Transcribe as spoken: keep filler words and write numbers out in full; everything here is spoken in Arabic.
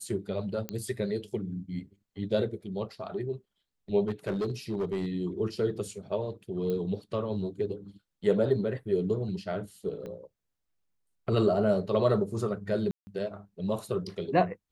ميسي والكلام ده. ميسي كان يدخل ي- يدربك الماتش عليهم، وما بيتكلمش وما بيقولش اي تصريحات و- ومحترم وكده. يامال امبارح بيقول لهم مش عارف، انا اللي انا طالما انا بفوز انا اتكلم بتاع، لما اخسر بيكلموني. لا